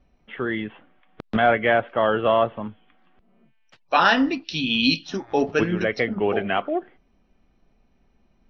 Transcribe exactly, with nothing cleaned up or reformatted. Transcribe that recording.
trees. Madagascar is awesome. Find the key to open. Would you like a golden apple?